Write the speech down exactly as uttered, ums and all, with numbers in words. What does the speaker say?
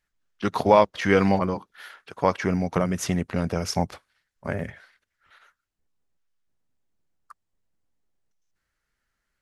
Je crois actuellement, alors, je crois actuellement que la médecine est plus intéressante. Ouais.